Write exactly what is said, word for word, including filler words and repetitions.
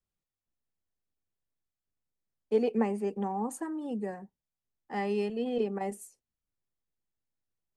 Ele, mas ele, nossa, amiga. Aí ele, mas